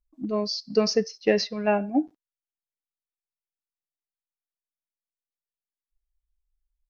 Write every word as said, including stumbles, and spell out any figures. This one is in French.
dans, ce- dans cette situation-là, non?